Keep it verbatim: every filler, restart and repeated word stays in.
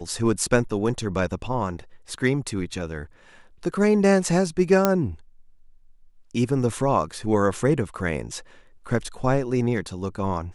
who had spent the winter by the pond screamed to each other, "The crane dance has begun!" Even the frogs, who were afraid of cranes, crept quietly near to look on.